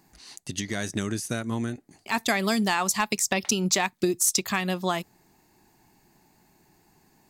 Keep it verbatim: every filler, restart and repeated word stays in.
Did you guys notice that moment? After I learned that, I was half expecting jackboots to kind of like